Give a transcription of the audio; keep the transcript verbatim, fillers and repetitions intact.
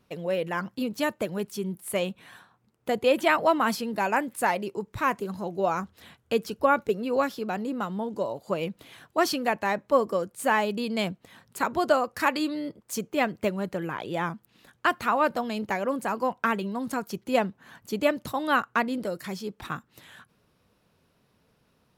电话的人，因为遮电话真济。在第一遮，我嘛先甲咱在你有拍电互我的一寡朋友，我希望你嘛莫误会。我先甲大家报告，在恁呢，差不多较啉一点电话就来啊。啊，头啊，当然大家拢知影讲，阿玲拢超一点，一点通啊，啊，恁就开始拍。